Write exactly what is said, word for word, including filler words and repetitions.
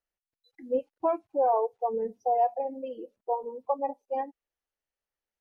Victor Crowe comenzó de aprendiz con un comerciante